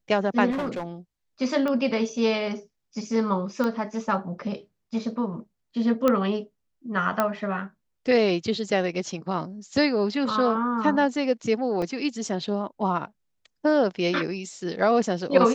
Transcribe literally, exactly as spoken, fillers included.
掉在半空中，就是陆地的一些就是猛兽，它至少不可以，就是不就是不容易拿到，是吧？对，就是这样的一个情况。所以我就说看哦，到这个节目，我就一直想说，哇，特别有意思。然后我想说，我有